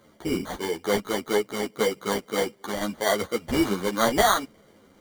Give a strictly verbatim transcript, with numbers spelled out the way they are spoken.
Who? Oh, great, great, great, great, great, great, great grandfather of Jesus. And right now,